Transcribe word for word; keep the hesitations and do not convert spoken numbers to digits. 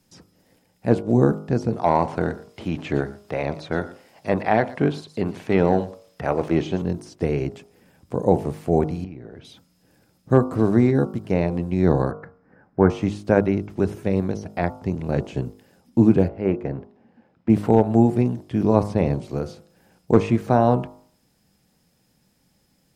Has worked as an author, teacher, dancer, and actress in film, television, and stage for over forty years. Her career began in New York, where she studied with famous acting legend Uta Hagen, before moving to Los Angeles, where she found